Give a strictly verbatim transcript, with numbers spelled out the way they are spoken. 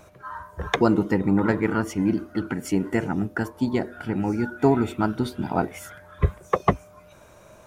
Cuando terminó la Guerra Civil, el presidente Ramón Castilla removió todos los mandos navales.